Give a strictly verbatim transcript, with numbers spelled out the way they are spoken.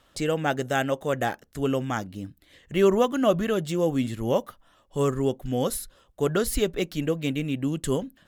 ratiro mag dhano koda thuolo maggi. Riwruogno biro jiwo winjruok, horuok mos, kod osiep e kind ogendini duto,